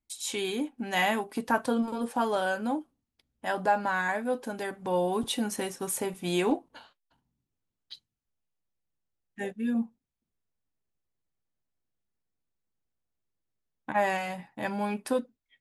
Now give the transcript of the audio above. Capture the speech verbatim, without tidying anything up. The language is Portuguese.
assisti, né? O que tá todo mundo falando é o da Marvel, Thunderbolt. Não sei se você viu. Você viu? É, é muito.